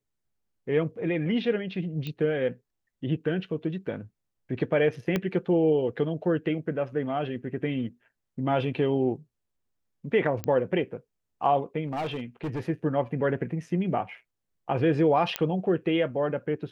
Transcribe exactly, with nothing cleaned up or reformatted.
Ele é, um, ele é ligeiramente irritante, irritante quando eu tô editando. Porque parece sempre que eu tô, que eu não cortei um pedaço da imagem, porque tem imagem que eu... Não tem aquelas bordas pretas? Ah, tem imagem, porque dezesseis por nove tem borda preta em cima e embaixo. Às vezes eu acho que eu não cortei a borda preta